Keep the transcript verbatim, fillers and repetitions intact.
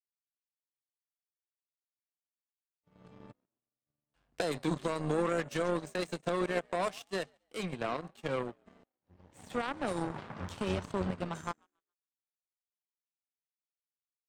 Beidúchlan mór jogus é sa tóir fáiste England Joe. Strano, careful nigga maha.